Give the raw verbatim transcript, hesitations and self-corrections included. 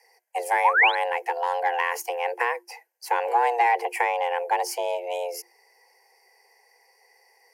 is very important, like the longer lasting impact. So I'm going there to train, and I'm going to see these